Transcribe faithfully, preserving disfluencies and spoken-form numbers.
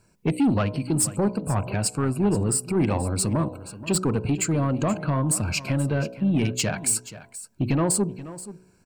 If you like, you can support the podcast for as little as three dollars a month. Just go to patreon.com slash Canada EHX. You can also